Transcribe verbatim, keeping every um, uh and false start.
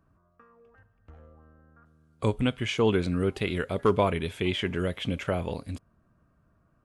Open up your shoulders and rotate your upper body to face your direction of travel.